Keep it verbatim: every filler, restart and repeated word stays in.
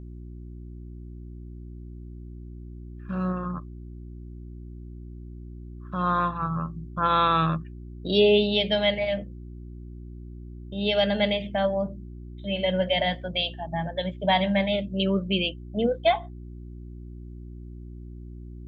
हाँ हाँ हाँ हाँ। ये ये तो मैंने, ये वाला मैंने इसका वो ट्रेलर वगैरह तो देखा था, मतलब इसके बारे में मैंने न्यूज भी देखी, न्यूज क्या।